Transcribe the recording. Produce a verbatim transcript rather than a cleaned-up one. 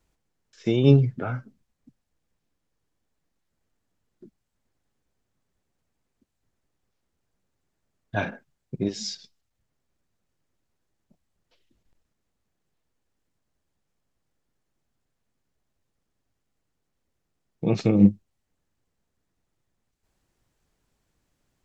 Sim, tá. É, isso. Uhum.